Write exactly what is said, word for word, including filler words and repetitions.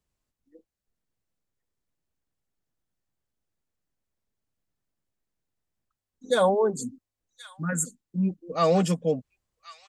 E aonde? Mas hum, aonde eu comprei?